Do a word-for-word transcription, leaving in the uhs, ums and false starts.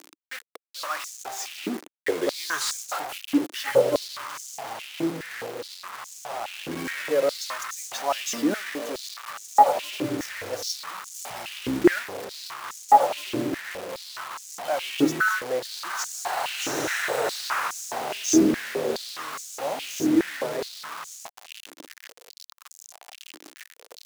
In the years